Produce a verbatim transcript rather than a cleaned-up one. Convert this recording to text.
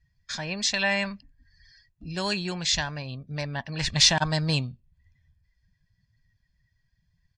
החיים שלהם לא יהיו משעממים. משעממים.